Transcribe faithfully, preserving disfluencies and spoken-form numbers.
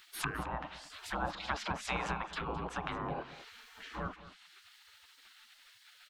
So this Christmas season it comes again.